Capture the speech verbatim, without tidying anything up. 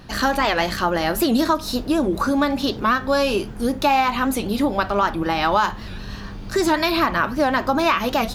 เข้าใจอะไรเขาแล้วสิ่งที่เขาคิดอยู่คือมันผิดมากเว้ยคือแกทำสิ่งที่ถูกมาตลอดอยู่แล้วอะคือฉันในฐานะเพื่อนน่ะก็ไม่อยากให้แก